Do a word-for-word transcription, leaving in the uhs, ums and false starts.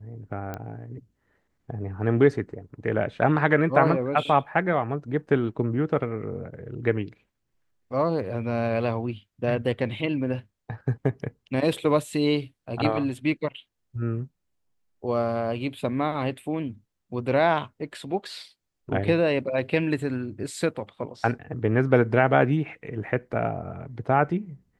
يعني ف يعني يعني هننبسط يعني، ما تقلقش. اهم حاجه ان انت اه عملت يا باشا. اصعب حاجه وعملت جبت الكمبيوتر الجميل. اه انا يا لهوي، ده ده كان حلم ده. ناقص له بس ايه، اجيب اه. السبيكر، مم. واجيب سماعة هيدفون، ودراع اكس بوكس، ايوه. وكده يبقى كاملة ال- السيت اب خلاص. أنا بالنسبه للدراع بقى، دي الحته بتاعتي.